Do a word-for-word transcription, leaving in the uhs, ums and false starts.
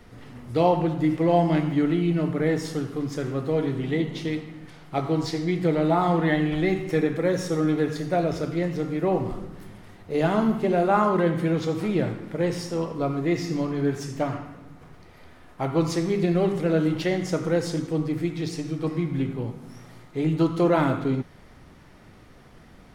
Dopo il diploma in violino presso il Conservatorio di Lecce, ha conseguito la laurea in lettere presso l'Università La Sapienza di Roma e anche la laurea in filosofia presso la medesima università. Ha conseguito inoltre la licenza presso il Pontificio Istituto Biblico e il dottorato in